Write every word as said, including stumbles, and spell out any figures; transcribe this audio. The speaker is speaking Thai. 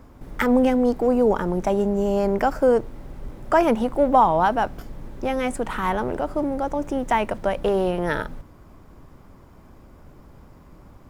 อ่ะมึงยังมีกูอยู่อ่ะมึงใจเย็นๆก็คือก็อย่างที่กูบอกว่าแบบยังไงสุดท้ายแล้วมันก็คือมึงก็ต้องจริงใจกับตัวเองอ่ะ